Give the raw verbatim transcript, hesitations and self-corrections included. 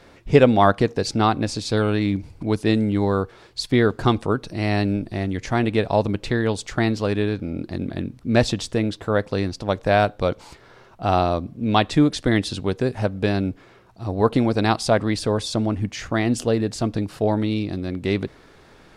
hit a market that's not necessarily within your sphere of comfort, and, and you're trying to get all the materials translated and, and, and message things correctly and stuff like that. But uh, my two experiences with it have been uh, working with an outside resource, someone who translated something for me and then gave it